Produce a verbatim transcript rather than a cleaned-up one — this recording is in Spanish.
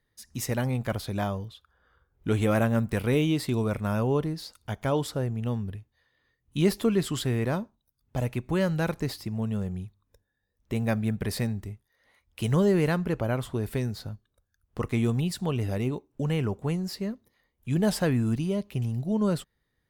y serán encarcelados. Los llevarán ante reyes y gobernadores a causa de mi nombre. Y esto les sucederá para que puedan dar testimonio de mí. Tengan bien presente que no deberán preparar su defensa, porque yo mismo les daré una elocuencia y una sabiduría que ninguno de sus